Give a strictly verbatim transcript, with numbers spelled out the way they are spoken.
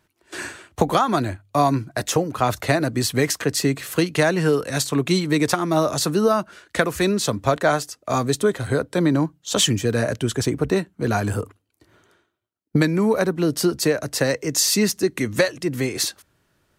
Programmerne om atomkraft, cannabis, vækstkritik, fri kærlighed, astrologi, vegetarmad osv. kan du finde som podcast, og hvis du ikke har hørt dem endnu, så synes jeg da, at du skal se på det ved lejlighed. Men nu er det blevet tid til at tage et sidste gevaldigt væs